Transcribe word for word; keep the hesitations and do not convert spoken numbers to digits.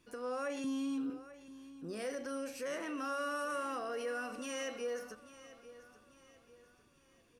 Twoim, niech duszę moją w niebie